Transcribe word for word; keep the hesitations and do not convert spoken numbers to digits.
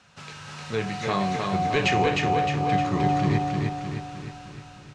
They become habitual to cruelty.